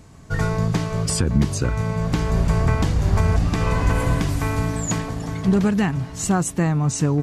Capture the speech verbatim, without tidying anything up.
Sedmica. Dobar dan, sastajemo se u